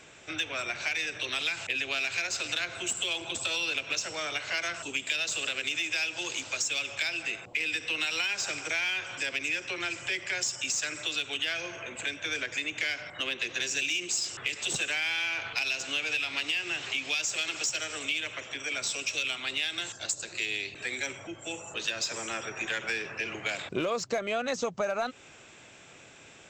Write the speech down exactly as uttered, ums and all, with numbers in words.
de Guadalajara y de Tonalá. El de Guadalajara saldrá justo a un costado de la Plaza Guadalajara, ubicada sobre Avenida Hidalgo y Paseo Alcalde. El de Tonalá saldrá de Avenida Tonaltecas y Santos de Gollado, enfrente de la Clínica noventa y tres del I M S S. Esto será a las nueve de la mañana. Igual se van a empezar a reunir a partir de las ocho de la mañana hasta que tenga el cupo, pues ya se van a retirar de, del lugar. Los camiones operarán